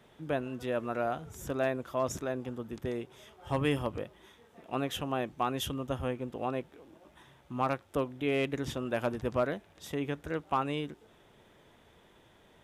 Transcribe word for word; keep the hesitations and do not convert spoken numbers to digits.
Ben যে আপনারা saline খাওয়া স্যালাইন কিন্তু দিতে হবেই হবে। অনেক সময় পানি শূন্যতা হয়ে কিন্তু অনেক মারাত্মক ডিহাইড্রেশন দেখা দিতে পারে, সেই ক্ষেত্রে পানির